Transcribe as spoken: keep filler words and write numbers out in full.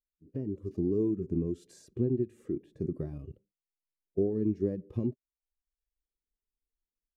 bent with the load of the most splendid fruit to the ground. Orange-red pumpkin